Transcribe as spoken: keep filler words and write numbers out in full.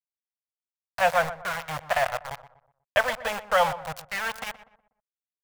as I'm sure you have. Everything from conspiracy